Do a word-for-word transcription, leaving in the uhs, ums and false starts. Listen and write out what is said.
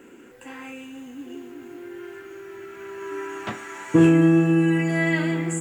ใจ